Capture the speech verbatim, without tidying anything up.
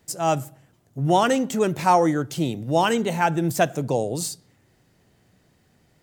of wanting to empower your team, wanting to have them set the goals,